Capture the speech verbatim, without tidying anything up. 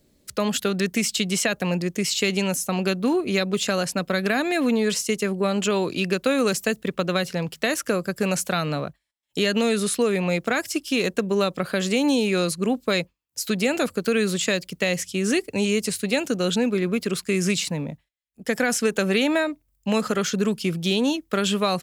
в том, что в две тысячи десятом и две тысячи одиннадцатом году я обучалась на программе в университете в Гуанчжоу и готовилась стать преподавателем китайского как иностранного. И одно из условий моей практики — это было прохождение ее с группой студентов, которые изучают китайский язык, и эти студенты должны были быть русскоязычными. Как раз в это время мой хороший друг Евгений проживал